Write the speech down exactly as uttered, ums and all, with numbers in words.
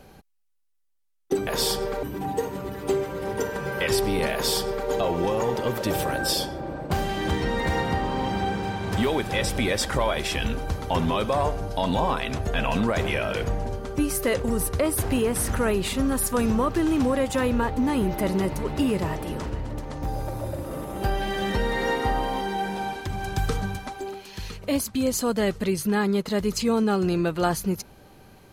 S. S B S, a world of difference. You're with S B S Croatian, on mobile, online and on radio. Vi ste uz S B S Croatian na svojim mobilnim uređajima, na internetu i radiju. S B S odaje priznanje tradicionalnim vlasnicima